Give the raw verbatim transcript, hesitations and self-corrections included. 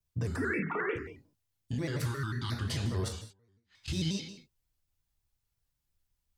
The great you may have heard Doctor Ken Rose. He